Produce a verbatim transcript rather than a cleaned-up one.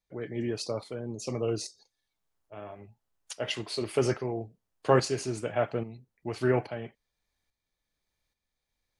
wet media stuff and some of those um, actual sort of physical processes that happen with real paint.